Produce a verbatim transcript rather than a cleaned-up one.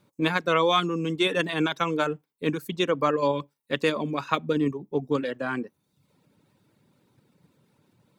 nehata rawandu ndu jeeɗen e natal ngal e ndu fijira bal o ete omo haɓɓani ndu ɓoggol e dande